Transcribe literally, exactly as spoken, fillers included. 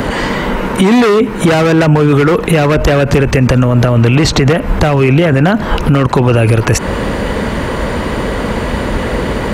ಇಲ್ಲಿ ಯಾವೆಲ್ಲ ಮೂವಿಗಳು ಯಾವತ್ತು ಯಾವತ್ತಿರುತ್ತೆ ಅಂತ ಅನ್ನುವಂಥ ಒಂದು ಲಿಸ್ಟ್ ಇದೆ. ತಾವು ಇಲ್ಲಿ ಅದನ್ನು ನೋಡ್ಕೋಬೋದಾಗಿರುತ್ತೆ.